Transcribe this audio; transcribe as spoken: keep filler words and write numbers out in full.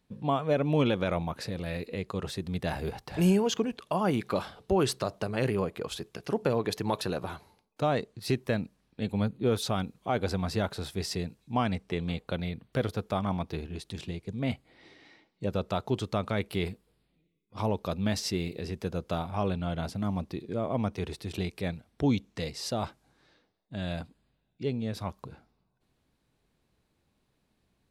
muille veronmaksajille ei, ei koidu siitä mitään hyötyä. Niin, olisiko nyt aika poistaa tämä eri oikeus sitten, että rupeaa oikeasti makselemaan vähän? Tai sitten, niin kuin me jossain aikaisemmassa jaksossa vissiin mainittiin, Miikka, niin perustetaan ammattiyhdistysliike me ja tota, kutsutaan kaikki halukkaat messiin ja sitten tota, hallinnoidaan sen ammatti, ammattiyhdistysliikkeen puitteissa ää, jengien salkkuja.